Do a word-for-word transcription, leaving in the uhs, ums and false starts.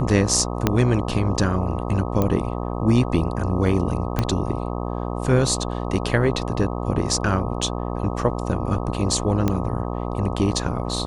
this, the women came down in a body, weeping and wailing bitterly. First, they carried the dead bodies out and propped them up against one another in a gatehouse.